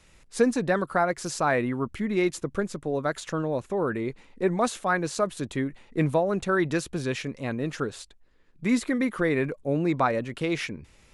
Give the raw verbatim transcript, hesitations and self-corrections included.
Since a democratic society repudiates the principle of external authority, it must find a substitute in voluntary disposition and interest. These can be created only by education.